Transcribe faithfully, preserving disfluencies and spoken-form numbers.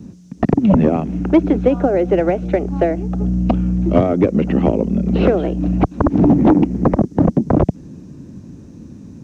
Yeah. Mister Ziegler is at a restaurant, sir. Uh, get Mister Holloman then. Surely.